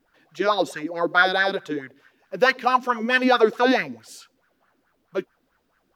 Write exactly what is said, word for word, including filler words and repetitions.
jealousy, or bad attitude. And they come from many other things. But